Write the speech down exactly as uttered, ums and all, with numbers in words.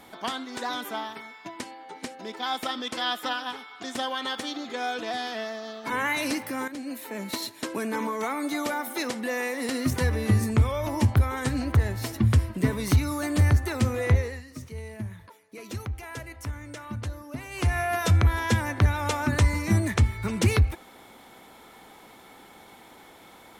upon the dancer. Mikasa, Mikasa, this I wanna be the girl there. I confess, when I'm around you I feel blessed. There is no contest. There is you and there's the rest. Yeah, yeah, you got it turned all the way up, my darling. I'm deep.